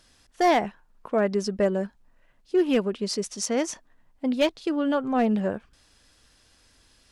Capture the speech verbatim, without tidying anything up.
"There!" cried Isabella. "You hear what your sister says, and yet you will not mind her."